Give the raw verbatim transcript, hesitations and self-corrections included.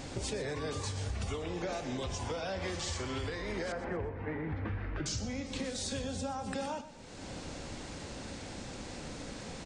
Tenant, don't got much baggage to lay at your feet. Sweet kisses I've got.